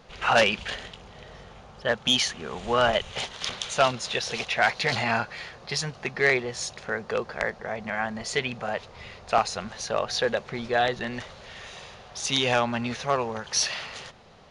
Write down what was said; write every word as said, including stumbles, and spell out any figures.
pipe. Is that beastly or what? Sounds just like a tractor now, which isn't the greatest for a go-kart riding around the city, but it's awesome. So I'll start up for you guys and see how my new throttle works.